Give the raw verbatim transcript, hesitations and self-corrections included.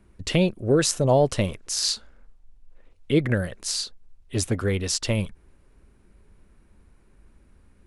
The taint worse than all taints. Ignorance is the greatest taint.